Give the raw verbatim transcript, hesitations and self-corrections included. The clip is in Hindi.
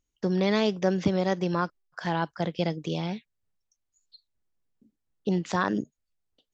तुमने ना एकदम से मेरा दिमाग खराब करके रख दिया है। इंसान